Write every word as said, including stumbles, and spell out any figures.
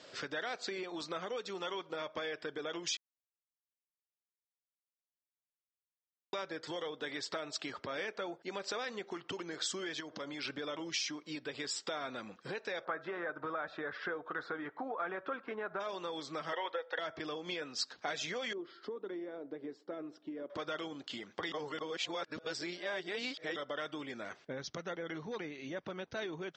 Федэрацыі ўзнагародзіў народнага паэта Беларусі пераклады твораў дагестанскіх паэтаў і мацаванне культурных сувязяў паміж Беларуссю і Дагестанам. Гэтая падзея адбылася яшчэ ў красавіку, але толькі нядаўна ўзнагарода трапіла ў Менск, а з ёю шчодрыя дагестанскія падарункі. Спадар Григорий, я памятаю гэту